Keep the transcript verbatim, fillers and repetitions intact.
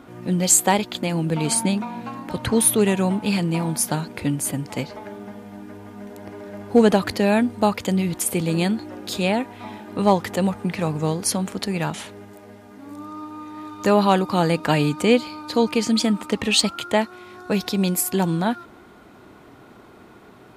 under sterk neonbelysning på to store rom i Henny Onsdag kunstsenter. Hovedaktøren bak denne utstillingen, Care, valgte Morten Krogvold som fotograf. Det å ha lokale guider, tolker som kjente til prosjektet, og ikke minst landet,